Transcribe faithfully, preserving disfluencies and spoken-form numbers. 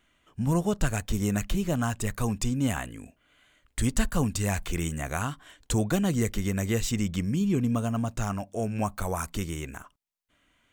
Mũrogotaga kĩgĩna kĩigana atĩa kaunti-inĩ yanyu? Twĩta kaunti ya Kirinyaga tũnganagia kĩgĩna gĩa ciringi mirioni magana matano o mwaka wa kĩgĩna.